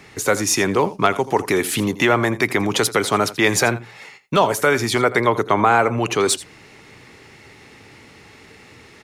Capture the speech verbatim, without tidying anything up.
estás diciendo, Marco, porque definitivamente que muchas personas piensan, no, esta decisión la tengo que tomar mucho después.